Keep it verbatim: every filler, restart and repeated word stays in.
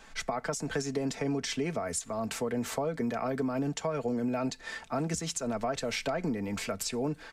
Sparkassenpräsident Helmut Schleweis warnt vor den Folgen der allgemeinen Teuerung im Land. Angesichts einer weiter steigenden Inflation